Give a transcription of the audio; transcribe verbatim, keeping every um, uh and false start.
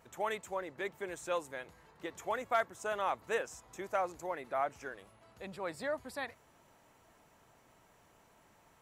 The twenty twenty Big Finish Sales Event. Get twenty-five percent off this two thousand twenty Dodge Journey. Enjoy zero percent